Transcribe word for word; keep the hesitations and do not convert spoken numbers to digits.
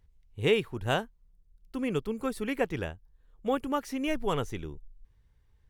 হেই সুধা, তুমি নতুনকৈ চুলি কাটিলা! মই তোমাক চিনিয়েই পোৱা নাছিলোঁ!